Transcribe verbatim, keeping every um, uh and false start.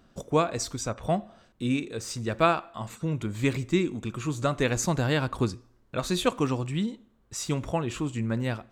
Pourquoi est-ce que ça prend et s'il n'y a pas un fond de vérité ou quelque chose d'intéressant derrière à creuser. Alors c'est sûr qu'aujourd'hui, si on prend les choses d'une manière